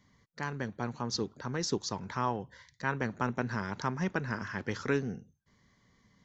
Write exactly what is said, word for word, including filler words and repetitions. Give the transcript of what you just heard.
การแบ่งปันความสุขทำให้สุขสองเท่าการแบ่งปันปัญหาทำให้ปัญหาหายไปครึ่ง